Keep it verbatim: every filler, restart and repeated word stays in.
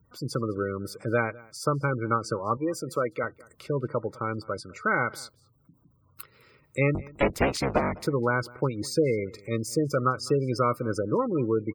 in some of the rooms, and that sometimes are not so obvious, and so I got killed a couple times by some traps. And it takes you back to the last point you saved, and since I'm not saving as often as I normally would